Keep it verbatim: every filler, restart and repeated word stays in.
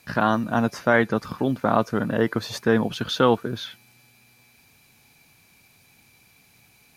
gaan aan het feit dat grondwater een ecosysteem op zichzelf is.